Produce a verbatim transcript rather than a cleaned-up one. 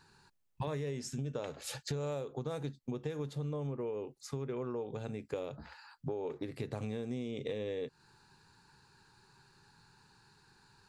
아, 예, 있습니다. 제가 고등학교 뭐 대구 촌놈으로 서울에 올라오고 하니까 뭐 이렇게 당연히 에,